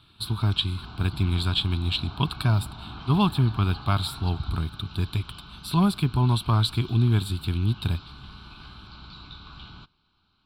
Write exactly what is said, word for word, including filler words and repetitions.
Poslucháči, predtým než začneme dnešný podcast, dovolte mi povedať pár slov k projektu Detect Slovenskej poľnohospodárskej univerzite v Nitre.